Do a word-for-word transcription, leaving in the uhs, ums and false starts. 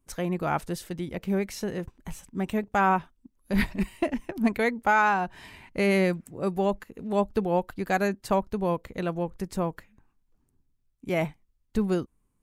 træne i går aftes, fordi jeg kan jo ikke sidde, altså, man kan jo ikke bare man kan jo ikke bare uh, walk, walk the walk, you gotta talk the walk, eller walk the talk. Ja, du ved.